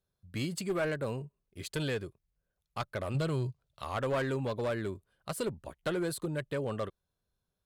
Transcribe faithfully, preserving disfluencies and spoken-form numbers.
బీచికి వెళ్ళటం ఇష్టం లేదు. అక్కడందరూ ఆడవాళ్ళూ, మగవాళ్ళూ అసలు బట్టలు వేసుకున్నట్టే ఉండరు.